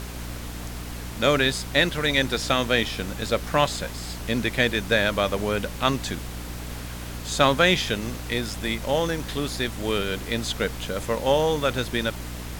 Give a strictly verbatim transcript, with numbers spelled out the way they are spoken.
Notice entering into salvation is a process, indicated there by the word unto. Salvation is the all-inclusive word in Scripture for all that has been